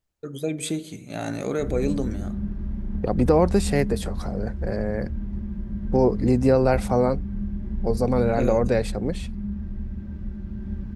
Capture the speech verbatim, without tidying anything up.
Çok güzel bir şey ki. Yani oraya bayıldım ya. Ya bir de orada şey de çok abi. Ee, bu Lidyalılar falan o zaman herhalde orada Evet. yaşamış.